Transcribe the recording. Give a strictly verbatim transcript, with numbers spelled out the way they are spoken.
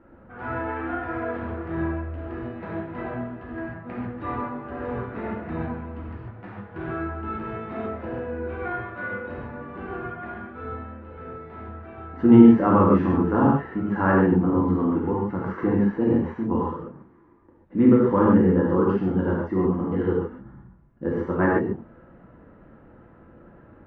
Zunächst aber, wie schon gesagt, die Zeilen an unserem Geburtstagskind der letzten Woche. Liebe Freunde in der deutschen Redaktion von I R I F, es bereitet